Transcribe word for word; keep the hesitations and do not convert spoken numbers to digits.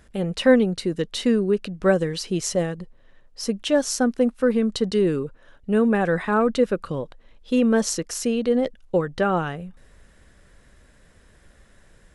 and turning to the two wicked brothers he said, "Suggest something for him to do. No matter how difficult, he must succeed in it or die."